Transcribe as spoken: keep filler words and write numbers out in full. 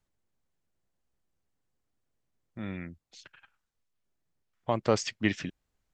Hmm, fantastik bir film.